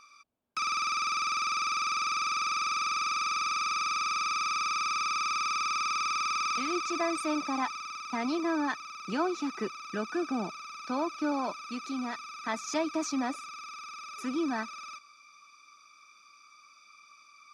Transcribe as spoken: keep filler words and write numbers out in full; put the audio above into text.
じゅういちばん線から谷川よんひゃくろくごう東京行きが発車いたします。次は